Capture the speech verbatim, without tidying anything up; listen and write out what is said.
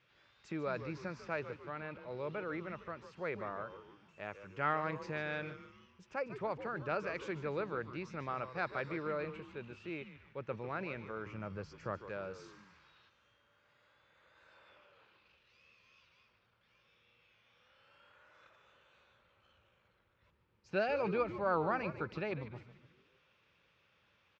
to uh, desensitize the front end a little bit, or even a front sway bar. After Darlington, this Titan twelve turn does actually deliver a decent amount of pep. I'd be really interested to see what the Valenian version of this truck does. So that'll do it for our running for today. But